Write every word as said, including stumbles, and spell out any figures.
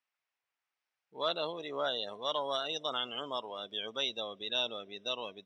وله رواية. وروى أيضا عن عمر وأبي عبيدة وبلال وأبي ذر وأبي